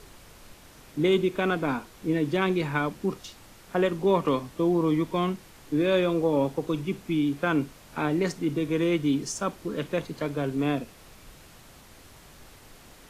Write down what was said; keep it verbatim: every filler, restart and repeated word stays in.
leydi Canada ina jangi ha ɓurti halet goto to wuro Yukon weeyo ngo koko jippi tan ha lesɗi degereji sappo e tati caggal mere